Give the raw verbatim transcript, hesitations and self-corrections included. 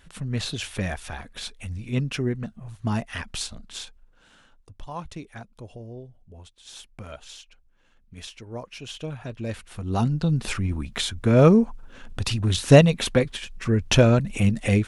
from Missus Fairfax in the interim of my absence. The party at the Hall was dispersed. Mister Rochester had left for London three weeks ago, but he was then expected to return in a